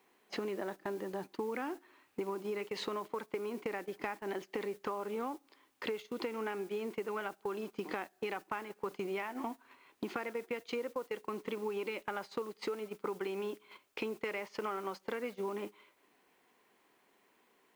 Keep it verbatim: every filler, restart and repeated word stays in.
dalla candidatura. Devo dire che sono fortemente radicata nel territorio, cresciuta in un ambiente dove la politica era pane quotidiano. Mi farebbe piacere poter contribuire alla soluzione di problemi che interessano la nostra regione